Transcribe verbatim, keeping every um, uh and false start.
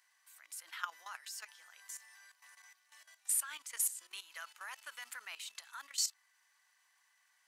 difference in how water circulates. Scientists need a breadth of information to understand